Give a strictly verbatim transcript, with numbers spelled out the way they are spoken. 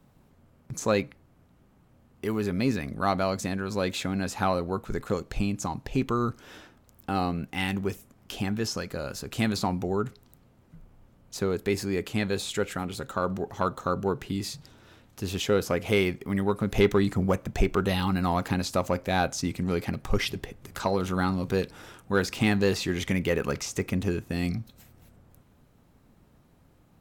It's like, it was amazing. Rob Alexander was like showing us how to work with acrylic paints on paper, um, and with canvas, like a, so canvas on board. So it's basically a canvas stretched around just a cardboard, hard cardboard piece, just to show us like, hey, when you're working with paper, you can wet the paper down and all that kind of stuff like that. So you can really kind of push the, the colors around a little bit. Whereas canvas, you're just going to get it like stick into the thing.